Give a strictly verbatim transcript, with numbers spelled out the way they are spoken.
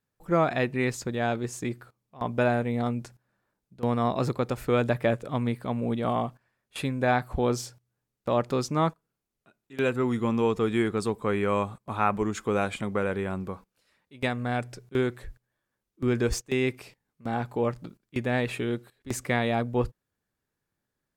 egyrészt, hogy elviszik a Beleriandon azokat a földeket, amik amúgy a sindákhoz tartoznak. Illetve úgy gondolta, hogy ők az okai a, a háborúskodásnak Beleriandba. Igen, mert ők üldözték Melkort ide, és ők piszkálják Bot